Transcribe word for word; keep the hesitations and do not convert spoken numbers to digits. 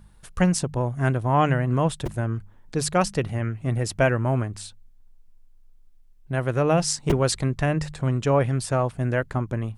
of principle and of honor in most of them, disgusted him in his better moments. Nevertheless, he was content to enjoy himself in their company.